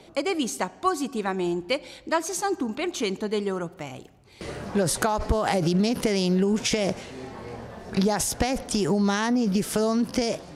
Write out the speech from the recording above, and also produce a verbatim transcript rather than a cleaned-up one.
ed è vista positivamente dal sessantuno per cento degli europei. Lo scopo è di mettere in luce gli aspetti umani di fronte